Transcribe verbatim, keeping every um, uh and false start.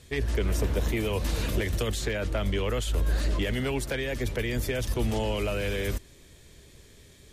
Que nuestro tejido lector sea tan vigoroso. Y a mí me gustaría que experiencias como la de